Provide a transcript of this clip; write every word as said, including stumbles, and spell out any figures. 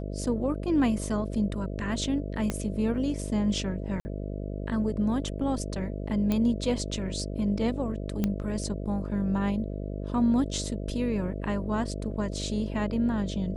So working myself into a passion, I severely censured her, and with much bluster and many gestures endeavored to impress upon her mind how much superior I was to what she had imagined.